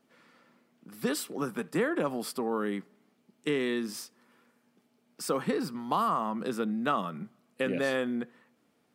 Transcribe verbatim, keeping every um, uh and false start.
This, the Daredevil story is, so his mom is a nun, and yes. then